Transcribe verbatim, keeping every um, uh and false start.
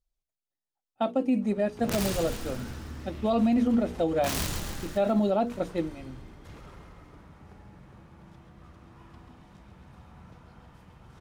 Ha patit diverses remodelacions. Actualment és un restaurant i s'ha remodelat recentment.